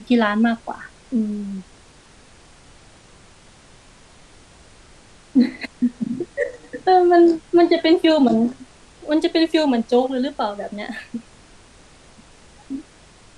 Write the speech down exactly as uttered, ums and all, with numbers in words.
ที่ร้านมากกว่าอืมเออมันมันจะเป็นฟิลเหมือนมันจะเป็นฟิลเหมือนโจ๊กเลยหรือเปล่าแบบเนี้ย